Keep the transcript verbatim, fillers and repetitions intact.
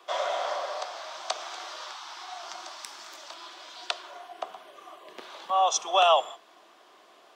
Master well.